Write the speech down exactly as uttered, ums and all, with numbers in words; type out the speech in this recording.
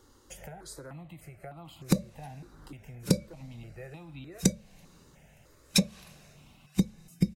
Aquesta serà notificada al sol·licitant i tindrà un termini de deu dies